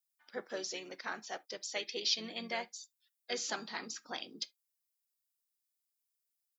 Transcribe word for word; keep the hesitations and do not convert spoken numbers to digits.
proposing the concept of citation index, as sometimes claimed.